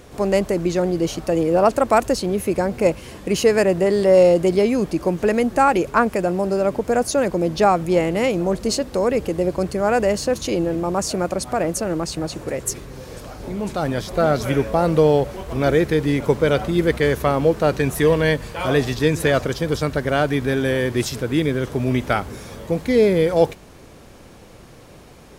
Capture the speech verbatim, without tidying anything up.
rispondente ai bisogni dei cittadini. Dall'altra parte significa anche ricevere delle, degli aiuti complementari anche dal mondo della cooperazione, come già avviene in molti settori e che deve continuare ad esserci nella massima trasparenza e nella massima sicurezza. In montagna si sta sviluppando una rete di cooperative che fa molta attenzione alle esigenze a trecentosessanta gradi delle, dei cittadini e delle comunità. Con che occhi